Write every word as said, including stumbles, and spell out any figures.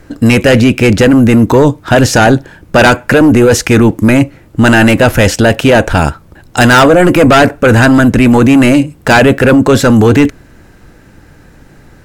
नेताजी के जन्मदिन को हर साल पराक्रम दिवस के रूप में मनाने का फैसला किया था। अनावरण के बाद प्रधानमंत्री मोदी ने कार्यक्रम को संबोधित